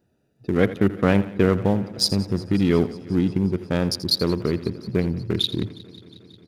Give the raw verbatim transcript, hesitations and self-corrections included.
Director Frank Darabont sent a video greeting the fans who celebrated the anniversary.